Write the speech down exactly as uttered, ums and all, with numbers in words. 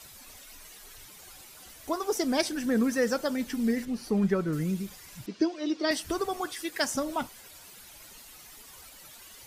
Quando você mexe nos menus é exatamente o mesmo som de Elden Ring. Então ele traz toda uma modificação, uma